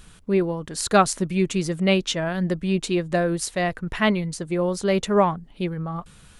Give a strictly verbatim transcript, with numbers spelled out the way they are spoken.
We will discuss the beauties of nature and the beauty of those fair companions of yours later on, he remarked.